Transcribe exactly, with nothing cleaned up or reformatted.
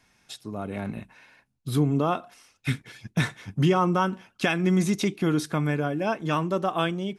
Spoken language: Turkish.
açtılar yani. Zoom'da bir yandan kendimizi çekiyoruz kamerayla, yanda da aynayı